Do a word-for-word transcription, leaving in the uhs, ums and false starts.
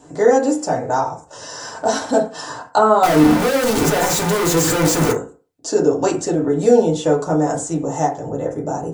Girl, just turn it off. um, and really, what you should do is just go to the, to the, wait till the reunion show come out and see what happened with everybody.